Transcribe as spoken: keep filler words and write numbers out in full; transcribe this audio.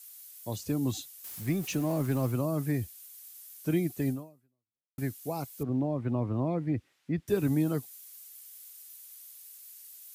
Nós temos vinte e nove noventa e nove, trinta e nove, quatro nove nove nove e termina com